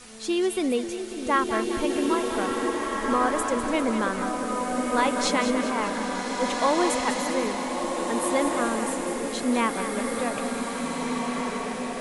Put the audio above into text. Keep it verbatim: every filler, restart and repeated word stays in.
She was a neat, dapper, pink and white girl, modest and prim in manner, light shiny hair, which always kept smooth, and slim hands which never looked dirty.